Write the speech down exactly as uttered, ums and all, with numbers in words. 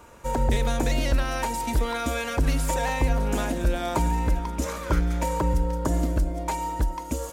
If I'm being honest, keep on out when I please say I'm my love.